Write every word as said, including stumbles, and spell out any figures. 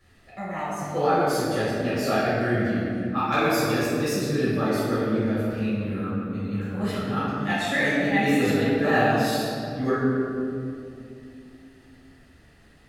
Well, I would suggest, yes, I agree with you. I I would suggest that this is good advice whether you have pain in your in intercourse or not. That's true. It it is Absolutely. best, your